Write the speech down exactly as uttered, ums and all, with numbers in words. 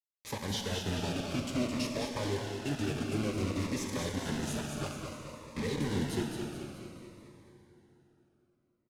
Veranstaltungen der Kultur- und Sporthalle in deren Inneren bis beiden an den Samstag. Meldungen zu